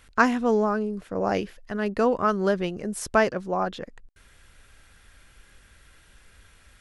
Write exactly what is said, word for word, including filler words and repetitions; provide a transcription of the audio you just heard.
I have a longing for life, and I go on living in spite of logic.